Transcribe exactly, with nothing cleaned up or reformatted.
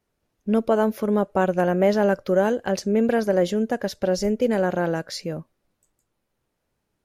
No poden formar part de la mesa electoral els membres de la Junta que es presentin a la reelecció.